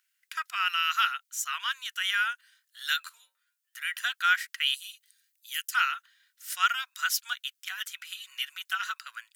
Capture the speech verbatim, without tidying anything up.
कपालाः सामान्यतया लघु दृढकाष्ठैः यथा फरभस्म इत्यादिभिः निर्मिताः भवन्ति।